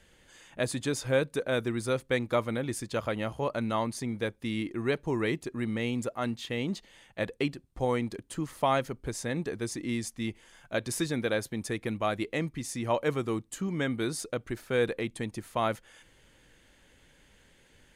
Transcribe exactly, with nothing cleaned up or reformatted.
As you just heard, uh, the Reserve Bank Governor, Lesetja Kganyago, announcing that the repo rate remains unchanged at eight point two five percent. This is the uh, decision that has been taken by the M P C. However, though, two members uh, preferred eight point two five.